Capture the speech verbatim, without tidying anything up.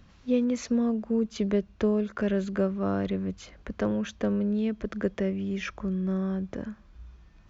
я не смогу тебя только разговаривать потому что мне подготовишку надо